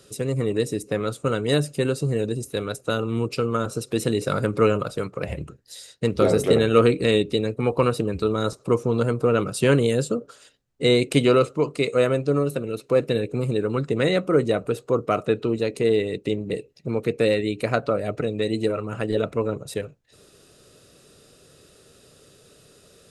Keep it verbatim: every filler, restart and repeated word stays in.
Son ingeniería de sistemas. Con la mía es que los ingenieros de sistemas están mucho más especializados en programación, por ejemplo. Claro, Entonces tienen, claro. logi- eh, tienen como conocimientos más profundos en programación y eso. Eh, que yo los, po- que obviamente uno los- también los puede tener como ingeniero multimedia, pero ya pues por parte tuya que te, inve- como que te dedicas a todavía aprender y llevar más allá la programación.